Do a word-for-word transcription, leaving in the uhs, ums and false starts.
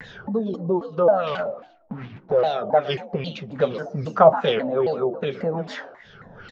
do, do, do, da, da vertente, digamos assim, do café, né? Eu, eu prefiro